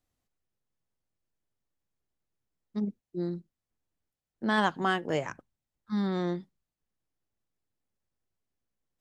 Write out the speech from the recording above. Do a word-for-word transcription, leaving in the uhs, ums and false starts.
อืมอืมน่ารักมากเลยอ่ะอืม